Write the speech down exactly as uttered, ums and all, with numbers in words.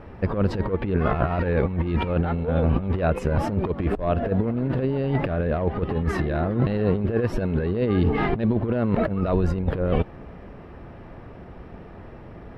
De orice copil are un viitor în, în viață. Sunt copii foarte buni între ei, care au potențial. Ne interesăm de ei, ne bucurăm când auzim că